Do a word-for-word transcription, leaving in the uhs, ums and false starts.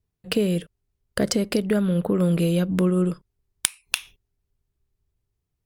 keeru kateekeddwa mu nkulungo eya bbululu.